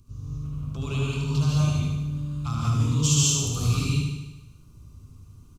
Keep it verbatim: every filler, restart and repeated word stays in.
Por el contrario, a menudo sonreí